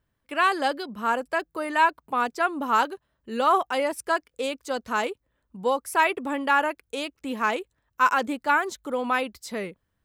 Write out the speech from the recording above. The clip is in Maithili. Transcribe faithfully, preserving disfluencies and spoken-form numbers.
एकरा लग भारतक कोयलाक पाँचम भाग, लौह अयस्कक एक चौथाई, बॉक्साइट भण्डारक एक तिहाई आ अधिकांश क्रोमाइट छै।